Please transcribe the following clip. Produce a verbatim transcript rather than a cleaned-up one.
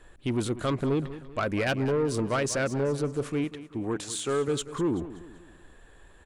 He was accompanied by the admirals and vice-admirals of the fleet, who were to serve as crew.